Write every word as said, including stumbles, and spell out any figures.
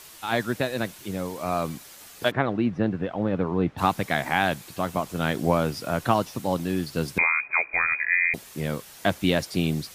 I agree with that. And, I, you know, um, that kind of leads into the only other really topic I had to talk about tonight was uh, college football news does the, you know, F B S teams